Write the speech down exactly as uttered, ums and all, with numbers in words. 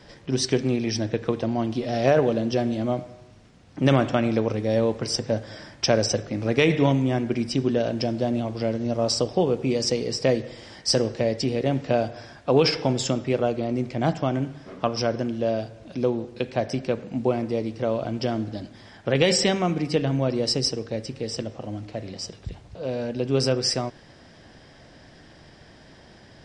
دروستکردنی لیژنەکە کەوتە مانگی ئایار و لە ئەنجامی ئەمە نەمانتوانی لەو ڕێگایەوە پرسەکە چارەسەر بکەین. ڕێگای دووەمیان بریتی بوو لە ئەنجامدانی هەڵبژاردننی ڕاستەوخۆ بە پی ئەس ئەی ئێستای سەرۆکایەتی هەرێم کە ئەوەش کۆمیسیۆن پێی ڕاگەیاندین کە ناتوانن هەڵبژاردن لە لەو کاتی کە بۆیان دیاری کراوە ئەنجام بدەن. ڕێگای سێممان بریتە لە هەموار یاسای سەرۆکایەتی کە ئێستا لە پەرلەمانکاری لەسەر کرێ. لە دوو هەزار و سێ